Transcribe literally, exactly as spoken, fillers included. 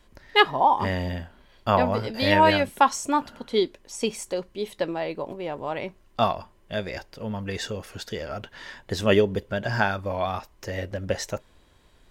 Jaha. Eh, ja, ja, vi vi har vi ju fastnat på typ sista uppgiften varje gång vi har varit. Ja, jag vet. Och man blir så frustrerad. Det som var jobbigt med det här var att eh, den bästa